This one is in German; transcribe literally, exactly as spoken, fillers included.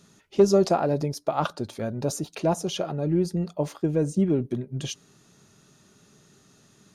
Hier sollte allerdings beachtet werden, dass sich klassische Analysen auf reversibel bindende